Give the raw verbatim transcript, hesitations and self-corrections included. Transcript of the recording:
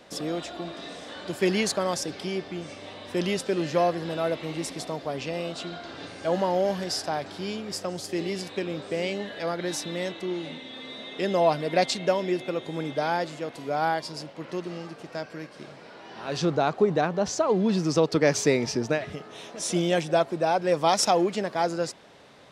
Estou feliz com a nossa equipe, feliz pelos jovens menores aprendizes que estão com a gente. É uma honra estar aqui, estamos felizes pelo empenho, é um agradecimento enorme, é gratidão mesmo pela comunidade de Alto Garças e por todo mundo que está por aqui. Ajudar a cuidar da saúde dos altogarcenses, né? Sim, ajudar a cuidar, levar a saúde na casa das